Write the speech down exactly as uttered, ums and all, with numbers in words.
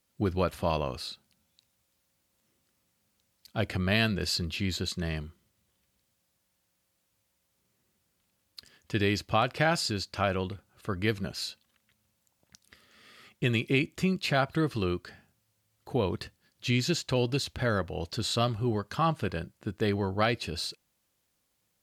with what follows. I command this in Jesus' name. Today's podcast is titled Forgiveness. In the eighteenth chapter of Luke, quote, Jesus told this parable to some who were confident that they were righteous